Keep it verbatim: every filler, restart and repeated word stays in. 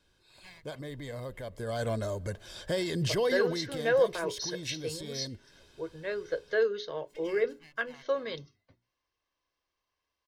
That may be a hookup there. I don't know. But, hey, enjoy your weekend. Thanks for squeezing us in. Would know that those are Urim and Thummim.